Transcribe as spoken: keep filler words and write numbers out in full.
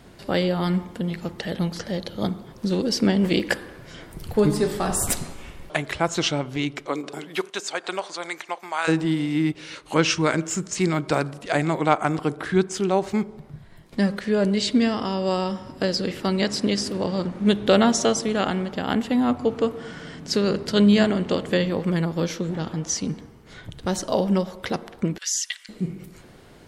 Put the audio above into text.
Zwei Jahren bin ich Abteilungsleiterin. So ist mein Weg. Kurz gefasst. Ein klassischer Weg. Und juckt es heute noch so in den Knochen, mal die Rollschuhe anzuziehen und da die eine oder andere Kür zu laufen? Ja, Kür nicht mehr, aber also ich fange jetzt nächste Woche mit Donnerstags wieder an, mit der Anfängergruppe zu trainieren und dort werde ich auch meine Rollschuhe wieder anziehen. Was auch noch klappt ein bisschen.